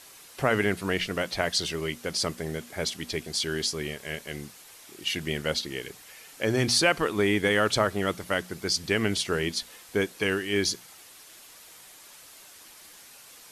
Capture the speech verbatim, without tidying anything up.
private information about taxes are leaked, that's something that has to be taken seriously and, and should be investigated. And then separately, they are talking about the fact that this demonstrates that there is